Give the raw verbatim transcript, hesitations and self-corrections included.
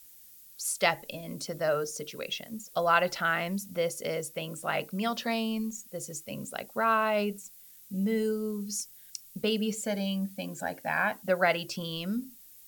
step into those situations. A lot of times this is things like meal trains, this is things like rides, moves, babysitting, things like that. The Ready team